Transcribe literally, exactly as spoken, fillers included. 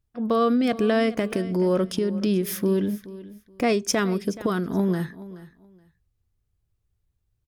Boo mit loyo ka kiguro ki odiyo ful ka icamo ki kwon unga.